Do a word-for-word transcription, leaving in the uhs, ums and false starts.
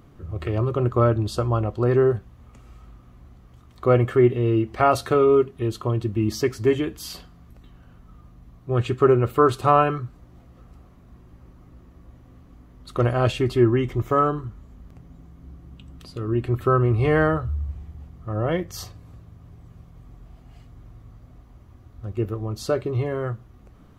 Okay, I'm going to go ahead and set mine up later. Go ahead and create a passcode. It's going to be six digits. Once you put it in the first time, it's going to ask you to reconfirm. So reconfirming here. All right. I'll give it one second here.